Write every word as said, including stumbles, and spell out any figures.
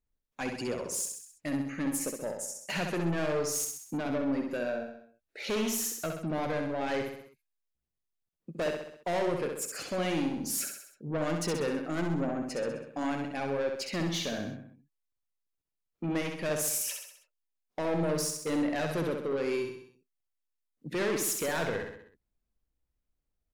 ideals and principles. Heaven knows not only the pace of modern life, but all of its claims, wanted and unwanted, on our attention make us almost inevitably very scattered.